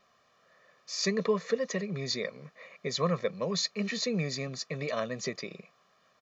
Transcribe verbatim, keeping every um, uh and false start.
Singapore Philatelic Museum is one of the most interesting museums in the island city.